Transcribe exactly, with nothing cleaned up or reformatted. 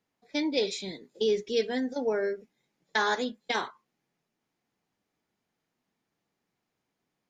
condition is given the word "joti-jot".